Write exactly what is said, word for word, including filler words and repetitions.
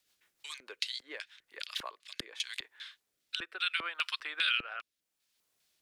under tio i alla fall på en T tjugo. Lite det du var inne på tidigare det här.